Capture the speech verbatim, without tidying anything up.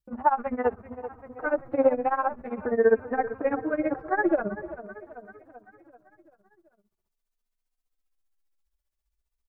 having it crusty and nasty for your next sampling excursion.